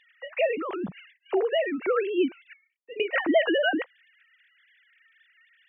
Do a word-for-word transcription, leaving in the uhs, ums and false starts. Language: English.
Carry on. For their employees. It's a level up.